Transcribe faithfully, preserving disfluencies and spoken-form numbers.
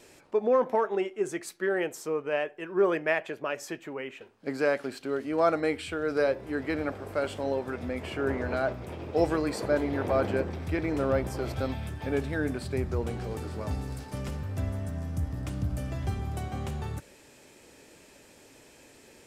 but more importantly is experience so that it really matches my situation. Exactly, Stuart. You want to make sure that you're getting a professional over to make sure you're not overly spending your budget, getting the right system, and adhering to state building code as well.